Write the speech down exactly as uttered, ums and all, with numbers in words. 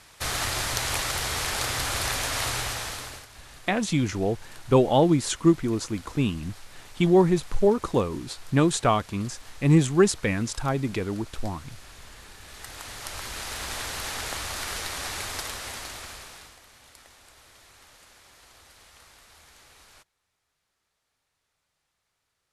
As usual, though always scrupulously clean, he wore his poor clothes, no stockings, and his wristbands tied together with twine.